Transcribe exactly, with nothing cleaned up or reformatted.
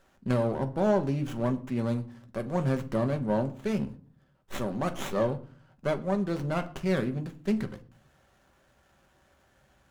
No, a ball leaves one feeling that one has done a wrong thing, so much so that one does not care even to think of it.